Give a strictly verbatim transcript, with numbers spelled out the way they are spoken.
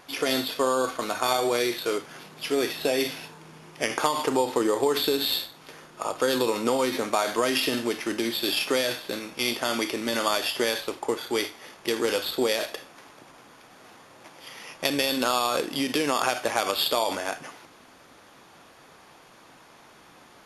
transfer from the highway, so it's really safe and comfortable for your horses. Uh, very little noise and vibration, which reduces stress, and anytime we can minimize stress, of course we get rid of sweat. And then uh, you do not have to have a stall mat.